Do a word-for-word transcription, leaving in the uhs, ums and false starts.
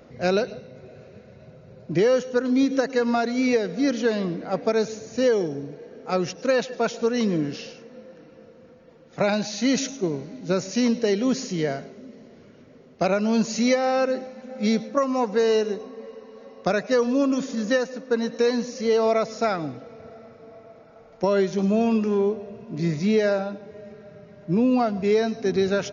Ela, Deus permita que Maria Virgem apareceu aos três pastorinhos, Francisco, Jacinta e Lúcia, para anunciar e promover para que o mundo fizesse penitência e oração, pois o mundo vivia num ambiente desastroso.